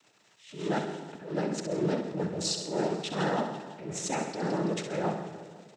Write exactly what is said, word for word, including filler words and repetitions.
Legs go limp when the squirrel child and sat down on the trail.